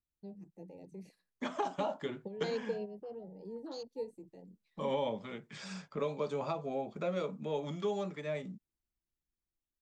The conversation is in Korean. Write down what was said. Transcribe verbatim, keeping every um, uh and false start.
오늘 봤다 내가 지금. 그, 온라인 게임의 새로운 인성을 키울 수 있다니. 어, 그, 그런 거 좀 하고, 그 다음에 뭐 운동은 그냥